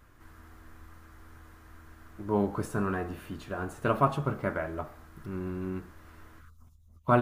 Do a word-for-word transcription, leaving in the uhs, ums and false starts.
Boh, questa non è difficile, anzi te la faccio perché è bella. Mm, qual